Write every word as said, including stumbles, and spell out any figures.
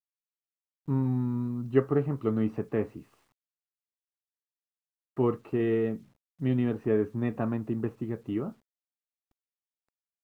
Mm, yo, por ejemplo, no hice tesis porque mi universidad es netamente investigativa